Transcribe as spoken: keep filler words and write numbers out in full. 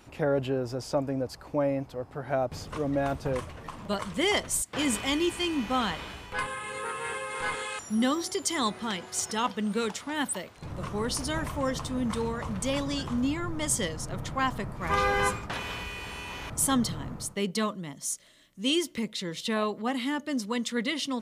carriages as something that's quaint or perhaps romantic. But this is anything but. Nose-to-tail pipe stop-and-go traffic. The horses are forced to endure daily near misses of traffic crashes. Sometimes they don't miss. These pictures show what happens when traditional